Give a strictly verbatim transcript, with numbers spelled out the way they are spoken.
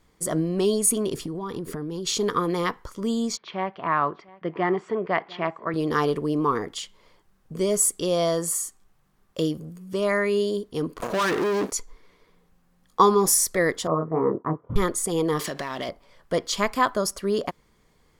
It's amazing. If you want information on that, please check out the Gunnison Gut Check or United We March. This is a very important, almost spiritual event. I can't say enough about it. But check out those three